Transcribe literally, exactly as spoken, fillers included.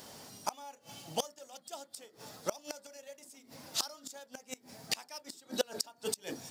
আমার বলতে লজ্জা হচ্ছে, রমনা জোনের এডিসি হারুন সাহেব নাকি ঢাকা বিশ্ববিদ্যালয়ের ছাত্র ছিলেন।